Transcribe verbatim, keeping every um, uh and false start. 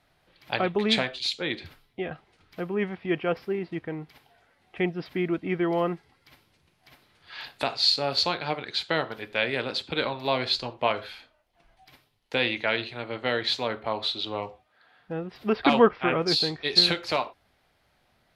And I believe change the speed. Yeah, I believe if you adjust these, you can change the speed with either one. That's uh, something I haven't experimented there. Yeah, let's put it on lowest on both. There you go. You can have a very slow pulse as well. Yeah, this, this could oh, work for other things it's too. It's hooked up.